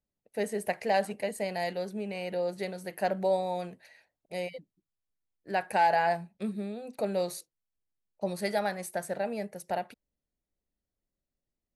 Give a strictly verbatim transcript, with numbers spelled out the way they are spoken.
Pues esta clásica escena de los mineros llenos de carbón, eh, la cara, ujú, con los, ¿cómo se llaman estas herramientas para... pi-